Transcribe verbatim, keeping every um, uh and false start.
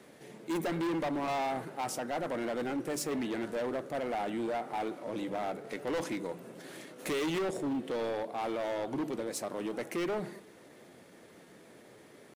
Y también vamos a, a sacar, a poner adelante seis millones de euros para la ayuda al olivar ecológico, que ellos, junto a los grupos de desarrollo pesquero,